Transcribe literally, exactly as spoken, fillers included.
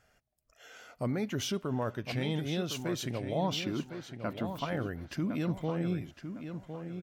A major supermarket chain is facing a lawsuit after firing two employees.